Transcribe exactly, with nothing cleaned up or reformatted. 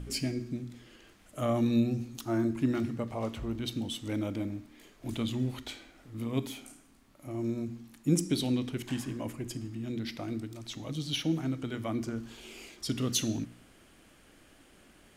Patienten ähm, einen primären Hyperparathyroidismus, wenn er denn untersucht wird. Ähm, insbesondere trifft dies eben auf rezidivierende Steinbildner zu. Also es ist schon eine relevante Situation.